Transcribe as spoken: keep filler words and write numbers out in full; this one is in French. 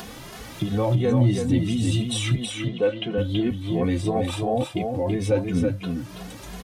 Il organise des visites suivies d'ateliers pour les enfants et pour les adultes.